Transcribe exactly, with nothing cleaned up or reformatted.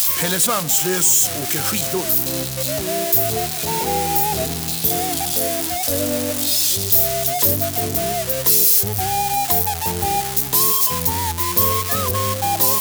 Pelle Svanslös åker skidor.